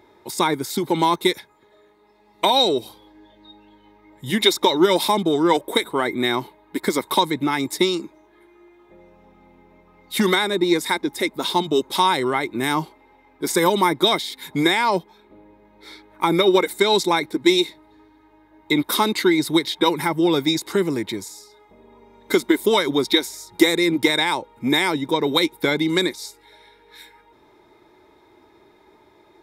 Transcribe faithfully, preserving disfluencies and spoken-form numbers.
outside the supermarket. Oh, you just got real humble real quick right now because of COVID nineteen. Humanity has had to take the humble pie right now. They say, oh my gosh, now I know what it feels like to be in countries which don't have all of these privileges. Because before it was just get in, get out. Now you got to wait thirty minutes.